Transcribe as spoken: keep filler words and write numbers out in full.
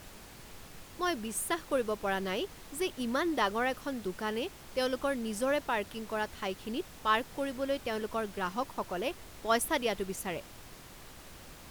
মই বিশ্বাস কৰিব পৰা নাই যে ইমান ডাঙৰ এখন দোকানে তেওঁলোকৰ নিজৰে পাৰ্কিং কৰা ঠাইখিনিত পাৰ্ক কৰিবলৈ তেওঁলোকৰ গ্ৰাহকসকলে পইচা দিয়াটো বিচাৰে।